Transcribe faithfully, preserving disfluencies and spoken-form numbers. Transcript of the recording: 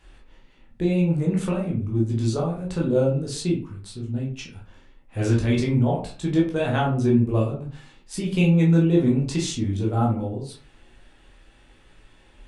being inflamed with the desire to learn the secrets of nature, hesitating not to dip their hands in blood, seeking in the living tissues of animals,